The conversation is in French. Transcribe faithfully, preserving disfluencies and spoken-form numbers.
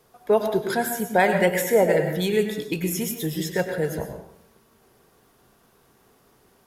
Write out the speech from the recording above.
Porte principale d'accès à la ville qui existe jusqu'à présent.